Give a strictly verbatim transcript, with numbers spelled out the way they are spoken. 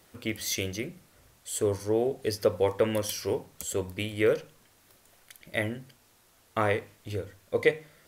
keeps changing. So row is the bottommost row, so B here and I here. Okay,